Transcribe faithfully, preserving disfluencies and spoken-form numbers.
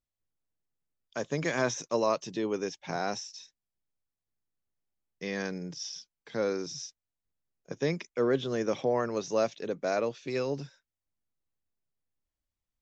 I think it has a lot to do with his past. And because I think originally the horn was left at a battlefield.